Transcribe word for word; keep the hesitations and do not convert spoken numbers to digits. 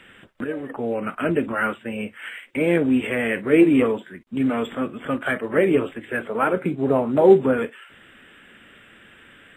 lyrical on the underground scene, and we had radio, you know, some some type of radio success. A lot of people don't know, but